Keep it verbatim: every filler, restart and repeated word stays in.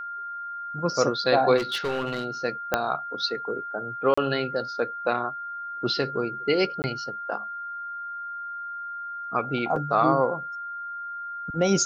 वो पर उसे सच्चाई। कोई छू नहीं सकता, उसे कोई कंट्रोल नहीं कर सकता, उसे कोई देख नहीं सकता। अभी अभी बताओ। नहीं